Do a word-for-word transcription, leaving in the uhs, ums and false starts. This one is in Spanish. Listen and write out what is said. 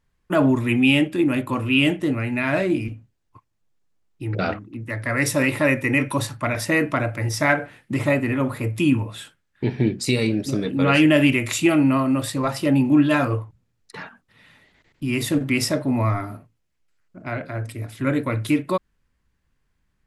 un aburrimiento y no hay corriente, no hay nada y, y, Claro. y la cabeza deja de tener cosas para hacer, para pensar, deja de tener objetivos. Ujú. Sí, ahí sí No, me no hay parece. una dirección, no, no se va hacia ningún lado. Y eso empieza como a, a- a que aflore cualquier cosa.